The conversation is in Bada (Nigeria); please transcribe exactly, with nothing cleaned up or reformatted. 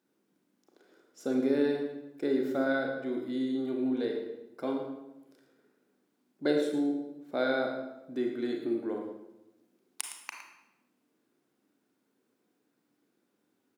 Sangge keifa ju'i nyugule kam baisu fa degle unglong.